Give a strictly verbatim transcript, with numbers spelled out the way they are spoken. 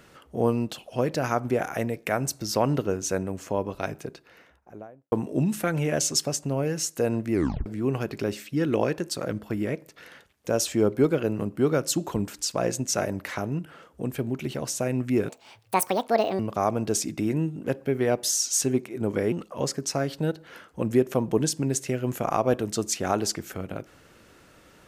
Und heute haben wir eine ganz besondere Sendung vorbereitet. Allein vom Umfang her ist es was Neues, denn wir interviewen heute gleich vier Leute zu einem Projekt, das für Bürgerinnen und Bürger zukunftsweisend sein kann und vermutlich auch sein wird. Das Projekt wurde im Rahmen des Ideenwettbewerbs Civic Innovation ausgezeichnet und wird vom Bundesministerium für Arbeit und Soziales gefördert.